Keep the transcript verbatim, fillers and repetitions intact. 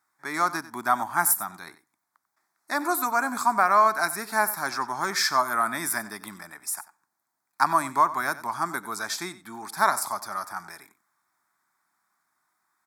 به یادت بودم و هستم دایی. امروز دوباره میخوام برات از یکی از تجربه های شاعرانه زندگیم بنویسم. اما این بار باید با هم به گذشته دورتر از خاطراتم بریم.